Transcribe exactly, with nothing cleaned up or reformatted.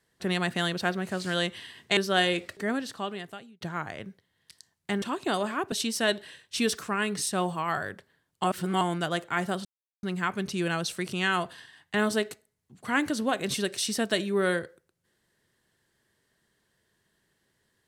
any of my family besides my cousin really. And it was like, grandma just called me. I thought you died. And talking about what happened, she said she was crying so hard off the phone that like I thought something happened to you and I was freaking out. And I was like, crying because what? And she's like, she said that you were